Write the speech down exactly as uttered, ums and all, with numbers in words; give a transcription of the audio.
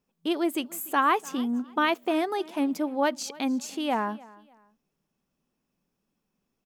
It was exciting. My family came to watch and cheer.